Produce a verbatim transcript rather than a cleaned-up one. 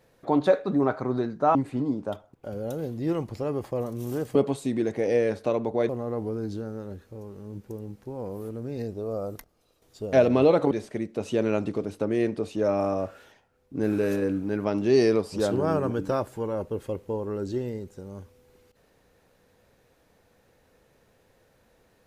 Il concetto di una crudeltà infinita. Eh, veramente, Dio non potrebbe fare... Non deve fare... Com'è possibile che è sta roba qua... Una roba del genere, non può, non può, veramente, guarda. Cioè... Eh, ma allora come è scritta sia nell'Antico Testamento, sia nel, nel Vangelo, sia... Secondo me è una metafora per far paura alla gente, no?